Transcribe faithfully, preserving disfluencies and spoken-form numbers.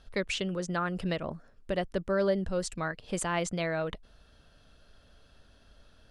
description was non-committal, but at the Berlin postmark his eyes narrowed.